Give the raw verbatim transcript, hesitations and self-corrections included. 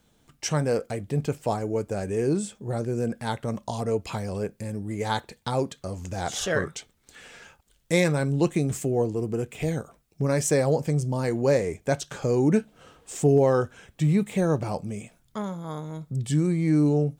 trying to identify what that is rather than act on autopilot and react out of that sure. hurt. And I'm looking for a little bit of care. When I say I want things my way, that's code for, do you care about me? Uh-huh. Do you